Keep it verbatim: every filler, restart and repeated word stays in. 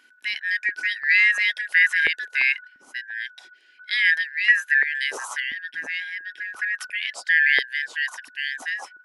The underprint rays interface are able to, said Nick. And the rays that are necessary because they have become so much great, stormy, adventurous experiences.